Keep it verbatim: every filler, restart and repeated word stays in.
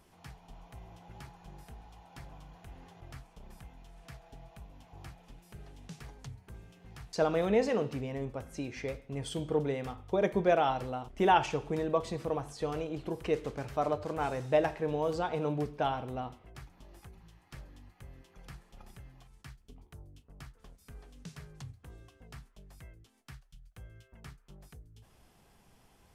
Se la maionese non ti viene o impazzisce, nessun problema, puoi recuperarla. Ti lascio qui nel box informazioni il trucchetto per farla tornare bella cremosa e non buttarla.